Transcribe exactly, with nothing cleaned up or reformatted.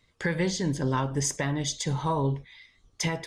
Provisions allowed the Spanish to hold Tetuan